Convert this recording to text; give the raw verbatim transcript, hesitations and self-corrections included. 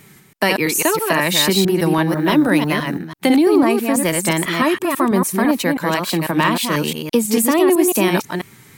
But your sofa shouldn't be the one remembering them. The new life-resistant, high-performance furniture collection from Ashley is designed to withstand